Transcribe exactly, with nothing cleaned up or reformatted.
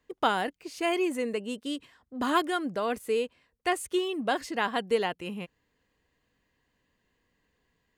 Park شہری زندگی کی بھاگم دوڑ سے تسکین بخش راحت دلاتے ہیں۔